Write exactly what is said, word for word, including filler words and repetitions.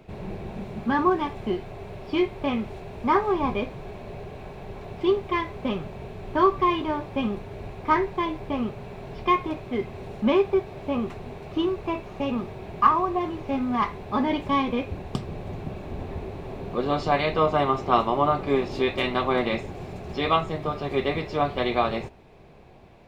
まもなく終点名古屋です。新幹線、東海道線、関西線、地下鉄、名鉄線、近鉄線、青波線はお乗り換えです。ご乗車ありがとうございました。まもなく終点名古屋です。じゅうばん線到着、出口は左側です。